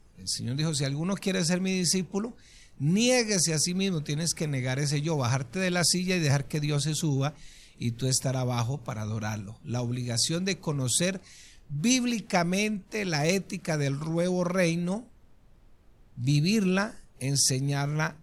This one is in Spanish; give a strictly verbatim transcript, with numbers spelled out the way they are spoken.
El Señor dijo, si alguno quiere ser mi discípulo, niéguese a sí mismo, tienes que negar ese yo, bajarte de la silla y dejar que Dios se suba y tú estar abajo para adorarlo. La obligación de conocer bíblicamente la ética del nuevo reino, vivirla, enseñarla